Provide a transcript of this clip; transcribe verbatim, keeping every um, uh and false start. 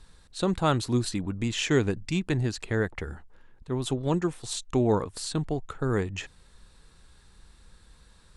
Sometimes Lucy would be sure that deep in his character there was a wonderful store of simple courage.